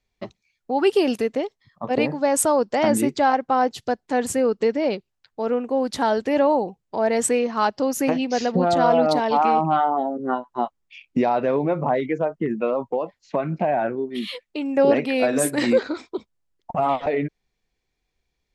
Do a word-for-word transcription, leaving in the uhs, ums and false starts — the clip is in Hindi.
वो भी खेलते थे। पर ओके। एक वैसा होता है, हाँ ऐसे जी। चार पांच पत्थर से होते थे, और उनको उछालते रहो, और ऐसे हाथों से ही मतलब अच्छा, उछाल उछाल हाँ के। हाँ हाँ हाँ हाँ, याद है, वो मैं भाई के साथ खेलता था, बहुत फन था यार वो भी। Indoor like games. अलग ही। हाँ,